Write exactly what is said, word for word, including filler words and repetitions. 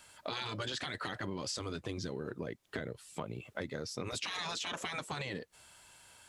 Uh, but just kind of crack up about some of the things that were like kind of funny, I guess. And let's try let's try to find the funny in it.